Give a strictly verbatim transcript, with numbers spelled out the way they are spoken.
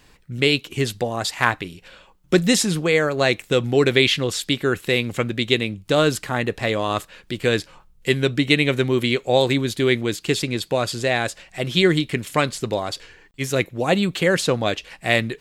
make his boss happy. But this is where like the motivational speaker thing from the beginning does kind of pay off, because in the beginning of the movie, all he was doing was kissing his boss's ass. And here he confronts the boss. He's like, why do you care so much? And